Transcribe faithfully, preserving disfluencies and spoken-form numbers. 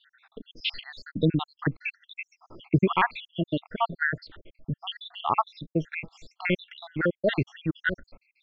If you actually progress, the obstacles that society in your life, you have